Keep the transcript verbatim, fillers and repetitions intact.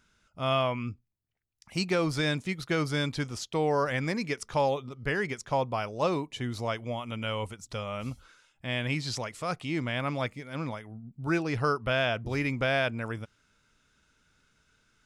Um, he goes in, Fuchs goes into the store, and then he gets called, Barry gets called by Loach, who's like wanting to know if it's done. And he's just like, fuck you, man. I'm like, I'm like really hurt bad, bleeding bad and everything.